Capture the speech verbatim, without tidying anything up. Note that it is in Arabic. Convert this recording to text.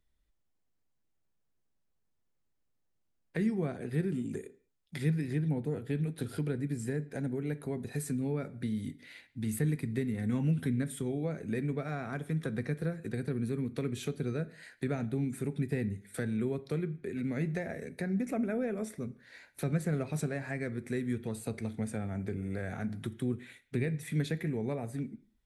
ايوه، غير ال... غير غير موضوع، غير نقطة الخبرة دي بالذات. أنا بقول لك هو بتحس إن هو بي بيسلك الدنيا. يعني هو ممكن نفسه هو، لأنه بقى عارف أنت الدكاترة الدكاترة بالنسبة لهم الطالب الشاطر ده بيبقى عندهم في ركن تاني. فاللي هو الطالب المعيد ده كان بيطلع من الأوائل أصلا. فمثلا لو حصل أي حاجة بتلاقيه بيتوسط لك مثلا عند ال... عند الدكتور. بجد في مشاكل والله العظيم.